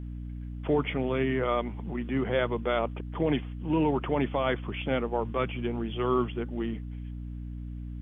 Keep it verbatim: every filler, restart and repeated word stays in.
Fortunately, um, we do have about twenty, a little over twenty-five percent of our budget in reserves that we